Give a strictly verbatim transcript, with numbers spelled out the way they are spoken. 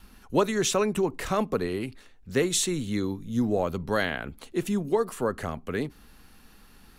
Whether you're selling to a company, they see you, you are the brand. If you work for a company,